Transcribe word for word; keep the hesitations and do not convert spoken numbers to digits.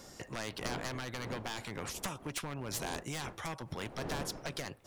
Like, am I going to go back and go, fuck, which one was that? Yeah, probably. But that's, again,